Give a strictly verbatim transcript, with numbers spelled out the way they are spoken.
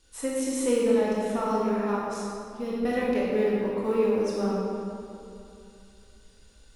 Since you say that I defile your house, you had better get rid of Okoyo as well.